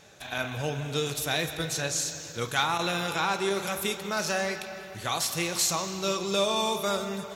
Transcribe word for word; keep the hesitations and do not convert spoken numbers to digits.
M honderdvijf punt zes, lokale radiografiek Mazeik, gastheer Sander Loven.